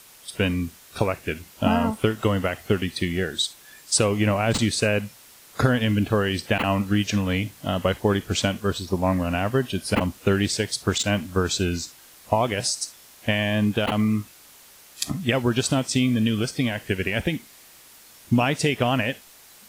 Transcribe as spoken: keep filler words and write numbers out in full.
it's been collected, wow. uh, thir- going back thirty-two years. So, you know, as you said, current inventory is down regionally uh, by forty percent versus the long-run average. It's down thirty-six percent versus August. And, um, yeah, we're just not seeing the new listing activity. I think my take on it,